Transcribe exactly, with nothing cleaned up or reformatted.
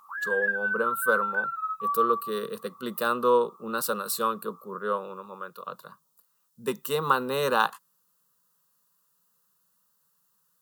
o un hombre enfermo. Esto es lo que está explicando una sanación que ocurrió en unos momentos atrás. ¿De qué manera